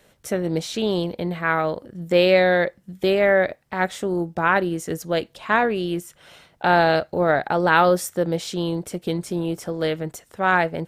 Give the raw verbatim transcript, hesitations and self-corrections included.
to the machine, and how their their actual bodies is what carries uh, or allows the machine to continue to live and to thrive. And